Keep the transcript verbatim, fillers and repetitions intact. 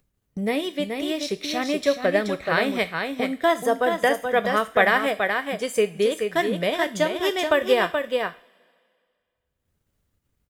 नई वित्तीय शिक्षा ने जो कदम उठाए हैं, उनका जबरदस्त प्रभाव पड़ा है, जिसे देखकर मैं अचंभे में पड़ गया।